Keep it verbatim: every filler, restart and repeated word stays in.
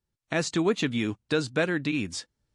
As to which of you does better deeds.